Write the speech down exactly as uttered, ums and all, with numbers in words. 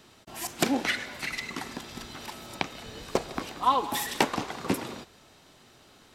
Out.